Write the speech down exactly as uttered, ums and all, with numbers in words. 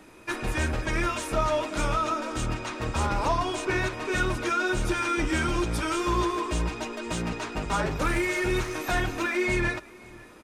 I pleaded and pleaded.